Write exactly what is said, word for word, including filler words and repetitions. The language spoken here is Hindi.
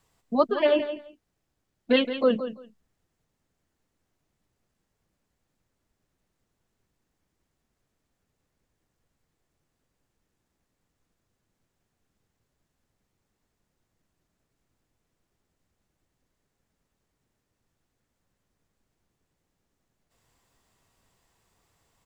वो तो है ही। बिल्कुल।